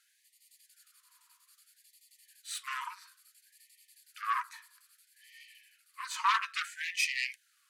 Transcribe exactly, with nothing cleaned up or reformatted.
Smooth. Dark. It's hard to differentiate